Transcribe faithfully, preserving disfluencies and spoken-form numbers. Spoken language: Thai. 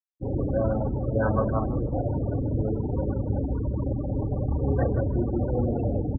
ยามบังคับไม่ปฏิบัติ